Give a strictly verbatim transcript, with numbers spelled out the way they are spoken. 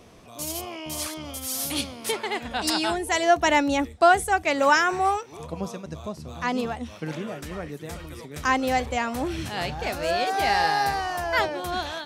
Y un saludo para mi esposo, que lo amo. ¿Cómo se llama tu esposo? Aníbal. Pero dile, Aníbal, yo te amo. Aníbal, te amo. Ay, qué bella. Amor.